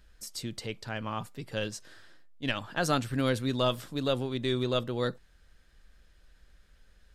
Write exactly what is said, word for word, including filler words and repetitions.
to take time off because, you know, as entrepreneurs, we love we love what we do. We love to work.